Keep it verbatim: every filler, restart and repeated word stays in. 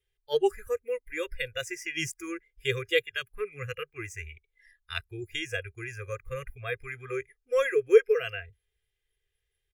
অৱশেষত মোৰ প্ৰিয় ফেণ্টাছী ছিৰিজটোৰ শেহতীয়া কিতাপখন মোৰ হাতত পৰিছেহি। আকৌ সেই যাদুকৰী জগতখনত সোমাই পৰিবলৈ মই ৰ'বই পৰা নাই।